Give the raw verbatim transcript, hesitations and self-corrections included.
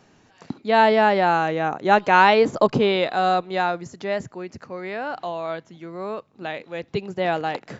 Yeah, yeah, yeah, yeah, yeah, guys. Okay, um, yeah, we suggest going to Korea or to Europe, like where things there are like